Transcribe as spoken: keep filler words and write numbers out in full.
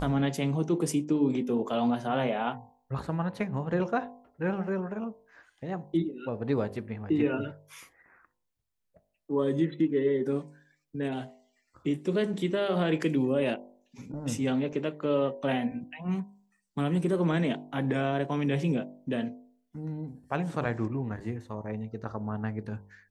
Laksamana Cheng Ho tuh ke situ gitu, kalau nggak salah ya. Laksamana Cheng Ho, real kah? Real, real, real. Kayaknya, iya. Wah, berarti wajib nih, wajib. Iya. Nih. Wajib sih kayaknya itu. Nah, itu kan kita hari kedua ya. Hmm. Siangnya kita ke Klenteng, malamnya kita kemana ya? Ada rekomendasi nggak, Dan? Hmm, paling sore dulu nggak sih? Sorenya kita kemana gitu?